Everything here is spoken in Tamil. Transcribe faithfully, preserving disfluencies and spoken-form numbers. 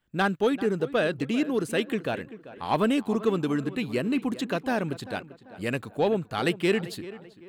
நான் போயிட்டு இருந்தப்ப திடீர்னு ஒரு சைக்கிள்காரன் அவனே குறுக்க வந்து விழுந்துட்டு என்னை புடிச்சு கத்த ஆரம்பிச்சுட்டான். எனக்கு கோவம் தலைக்கேறிடுச்சு.